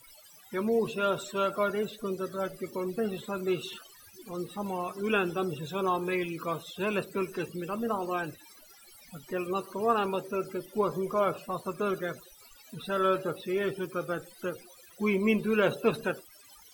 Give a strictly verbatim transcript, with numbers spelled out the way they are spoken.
Ja muuseas kaheteistkümnenda peatüki kolmeteises salmis on sama ülendamise sõna meil ka selles tõlkes, mida mina loen. Kel natuke vanemad tõlked, kuuekümne kaheksa aasta tõlge, seal öeldakse, Jeesus ütleb, et kui mind üles tõstet,